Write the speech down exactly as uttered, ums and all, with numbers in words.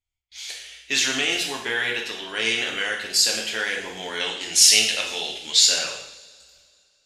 His remains were buried at the Lorraine American Cemetery and Memorial in Saint-Avold, Moselle.